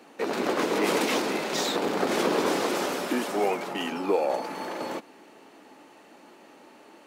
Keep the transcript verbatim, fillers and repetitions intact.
and we finish this. This won't be long.